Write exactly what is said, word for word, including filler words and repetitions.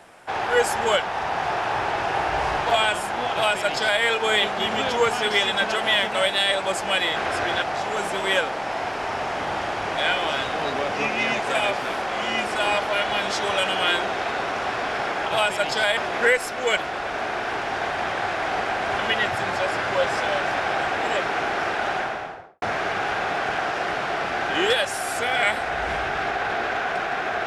Chris Wood. Pass, pass a try elbow in. Give me Josie Whale in a Jamaica when you elbow somebody. Spin a Josie Whale. Yeah, man. Ease off. Ease off my man's shoulder, no, man. Pass a try. Chris Wood. A minute since I suppose, sir. Yes, sir.